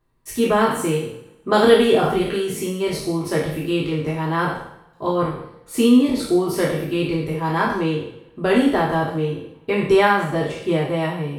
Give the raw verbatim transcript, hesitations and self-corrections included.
اس کے بعد سے مغربی افریقی سینئر اسکول سرٹیفکیٹ امتحانات اور سینئر اسکول سرٹیفکیٹ امتحانات میں بڑی تعداد میں امتیاز درج کیا گیا ہے۔